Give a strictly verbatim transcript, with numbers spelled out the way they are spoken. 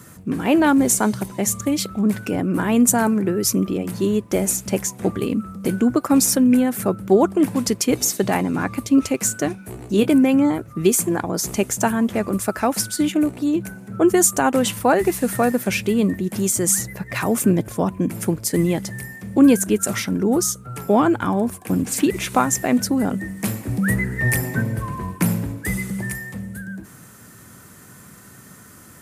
Mein Name ist Sandra Prestrich und gemeinsam lösen wir jedes Textproblem. Denn du bekommst von mir verboten gute Tipps für deine Marketingtexte, jede Menge Wissen aus Texterhandwerk und Verkaufspsychologie und wirst dadurch Folge für Folge verstehen, wie dieses Verkaufen mit Worten funktioniert. Und jetzt geht's auch schon los. Ohren auf und viel Spaß beim Zuhören.